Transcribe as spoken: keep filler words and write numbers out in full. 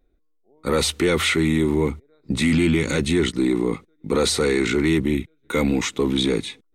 Распявшие его делили одежды его, бросая жребий, кому что взять.